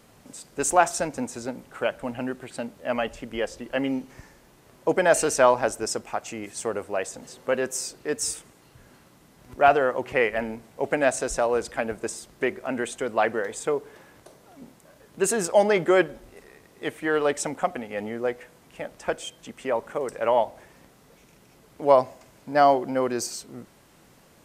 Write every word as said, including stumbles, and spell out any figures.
It's, this last sentence isn't correct, one hundred percent M I T B S D. I mean, OpenSSL has this Apache sort of license, but it's, it's rather okay, and OpenSSL is kind of this big understood library. So this is only good if you're like some company and you like can't touch G P L code at all. Well, now Node is